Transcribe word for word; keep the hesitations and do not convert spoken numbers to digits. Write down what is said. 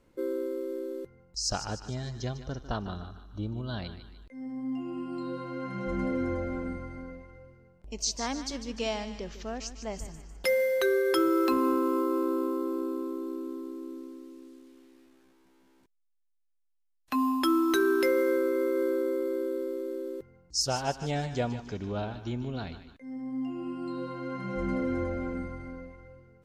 Saatnya jam pertama dimulai. It's time to begin the first lesson. Saatnya jam kedua dimulai.